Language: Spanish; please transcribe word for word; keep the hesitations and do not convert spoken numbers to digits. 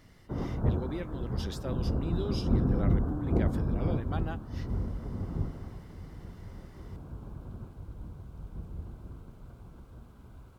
El gobierno de los Estados Unidos y el de la República Federal Alemana